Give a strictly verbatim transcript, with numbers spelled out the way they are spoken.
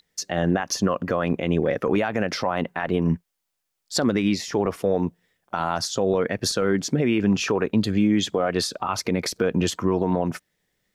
and that's not going anywhere. But we are going to try and add in some of these shorter form uh, solo episodes, maybe even shorter interviews where I just ask an expert and just grill them on